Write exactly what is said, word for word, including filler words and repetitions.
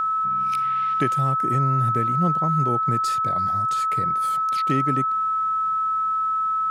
Der Tag in Berlin und Brandenburg mit Bernhard Kempf. Stillgelegt